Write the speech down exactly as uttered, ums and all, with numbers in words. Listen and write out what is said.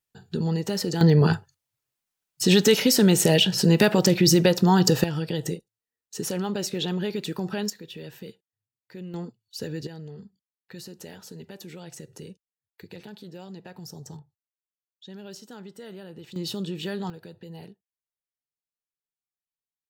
de mon état ce dernier mois. Si je t'écris ce message, ce n'est pas pour t'accuser bêtement et te faire regretter. C'est seulement parce que j'aimerais que tu comprennes ce que tu as fait. Que non, ça veut dire non. Que se taire, ce n'est pas toujours accepté. Que quelqu'un qui dort n'est pas consentant. J'aimerais aussi t'inviter à lire la définition du viol dans le code pénal.